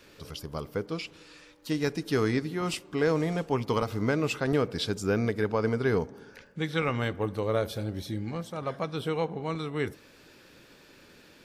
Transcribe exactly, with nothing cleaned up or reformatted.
το φεστιβάλ φέτος και γιατί και ο ίδιος πλέον είναι πολιτογραφημένος Χανιώτης, έτσι δεν είναι, κύριε Παπαδημητρίου? Δεν ξέρω αν με πολιτογράφησαν επισήμως, αλλά πάντως εγώ από μόνος μου ήρθα.